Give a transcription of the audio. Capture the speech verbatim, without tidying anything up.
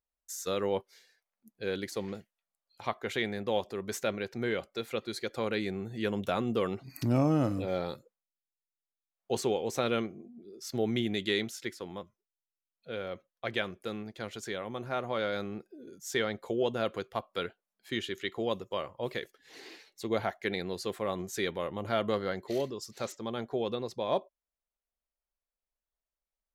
och eh, liksom hackar sig in i en dator och bestämmer ett möte för att du ska ta dig in genom den dörren. Ja, ja. Eh, och så. Och sen är det små minigames liksom. Eh, agenten kanske ser, ja men här har jag en, ser jag en kod här på ett papper. Fyrsiffrig kod bara. Okej. Okay. Så går hackern in och så får han se bara, men här behöver jag en kod och så testar man den koden och så bara, ja.